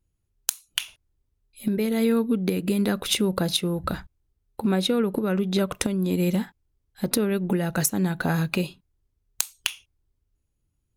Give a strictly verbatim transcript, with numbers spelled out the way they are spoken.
Embeera y'obudde egenda kukyukakyuka. Ku makya olukuba lujja kutonnyerera ate olw'eggulu akasana kaake.